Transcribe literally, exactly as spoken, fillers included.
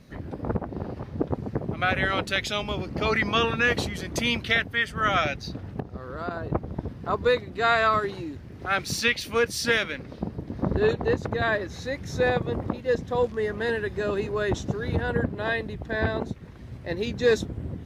I'm out here on Texoma with Cody Mullinex using Team Catfish rods. All right. How big a guy are you? I'm six foot seven. Dude, this guy is six seven. He just told me a minute ago he weighs three hundred ninety pounds, and he just